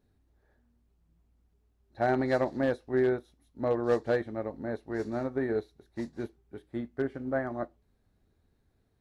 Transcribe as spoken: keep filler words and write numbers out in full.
Timing I don't mess with. Motor rotation I don't mess with. None of this. Just keep just just keep pushing down.